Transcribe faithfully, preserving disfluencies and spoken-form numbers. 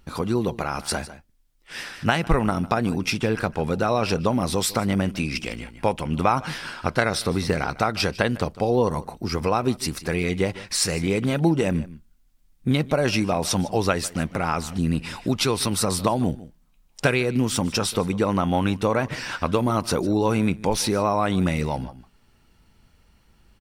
Chodil do práce. Najprv nám pani učiteľka povedala, že doma zostaneme týždeň, potom dva a teraz to vyzerá tak, že tento polorok už v lavici v triede sedieť nebudem. Neprežíval som ozajstné prázdniny, učil som sa z domu. Triednu som často videl na monitore a domáce úlohy mi posielala e-mailom.